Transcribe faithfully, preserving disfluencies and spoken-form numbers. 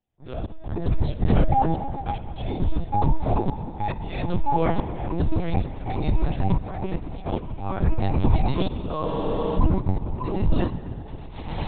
And of course, the spring so far, and so this is just